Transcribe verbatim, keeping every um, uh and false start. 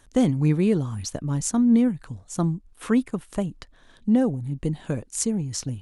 Then we realized that by some miracle, some freak of fate, no one had been hurt seriously.